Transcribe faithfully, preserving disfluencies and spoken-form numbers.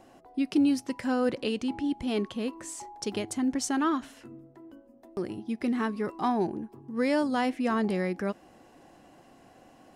You can use the code A D P Pancakes to get ten percent off. You can have your own real-life yandere girl